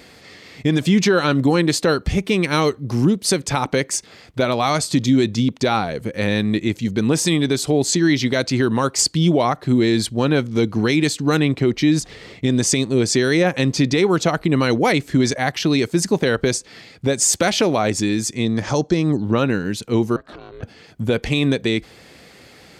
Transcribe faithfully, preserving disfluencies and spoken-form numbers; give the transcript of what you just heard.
In the future, I'm going to start picking out groups of topics that allow us to do a deep dive. And if you've been listening to this whole series, you got to hear Mark Spiewak, who is one of the greatest running coaches in the Saint Louis area. And today we're talking to my wife, who is actually a physical therapist that specializes in helping runners overcome the pain that they